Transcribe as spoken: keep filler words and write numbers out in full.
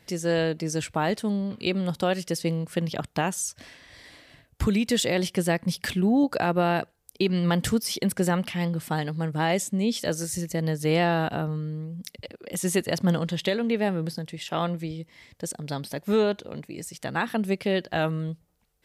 diese, diese Spaltung eben noch deutlich. Deswegen finde ich auch das politisch ehrlich gesagt nicht klug, aber eben, man tut sich insgesamt keinen Gefallen und man weiß nicht, also es ist jetzt ja eine sehr, ähm, es ist jetzt erstmal eine Unterstellung, die wir haben. Wir müssen natürlich schauen, wie das am Samstag wird und wie es sich danach entwickelt. Ähm,